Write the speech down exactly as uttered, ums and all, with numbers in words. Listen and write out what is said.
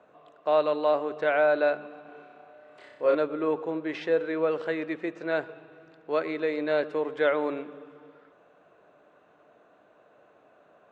قال الله تعالى: ونبلوكم بالشر والخير فتنة وإلينا ترجعون.